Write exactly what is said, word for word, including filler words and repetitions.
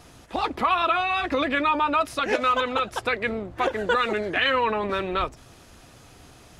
Pork product, licking on my nuts, sucking on them nuts, sucking, fucking grinding down on them nuts.